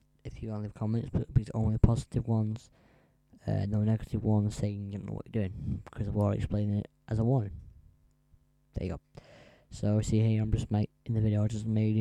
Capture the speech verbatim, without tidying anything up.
if you want to leave comments, but please only positive ones, uh, no negative ones saying you don't know what you're doing, because I've already explained it as a warning. There you go. So see here, I'm just making the video I just made